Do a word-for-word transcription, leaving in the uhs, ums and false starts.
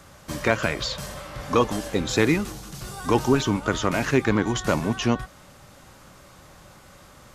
Caja es. Goku, ¿en serio? Goku es un personaje que me gusta mucho.